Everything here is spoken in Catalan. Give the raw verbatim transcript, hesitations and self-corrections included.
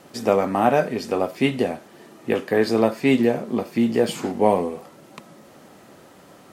és de la mare és de la filla, i el que és de la filla, la filla s'ho vol.